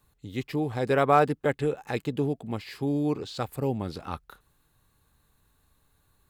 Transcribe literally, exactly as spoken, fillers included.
یہِ چھُ حیدرآباد پٮ۪ٹھٕ اَکہِ دۄہُک مشہوٗر سفرو منٛزٕ اکھ۔